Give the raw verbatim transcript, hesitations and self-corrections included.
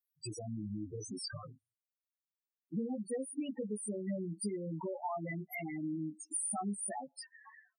designing a new business card. You have just made the decision to go all in and sunset